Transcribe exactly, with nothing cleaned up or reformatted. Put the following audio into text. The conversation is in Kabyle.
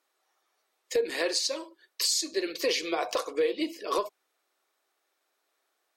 Tamhersa tessedrem tajemmaɛt taqbaylit ɣef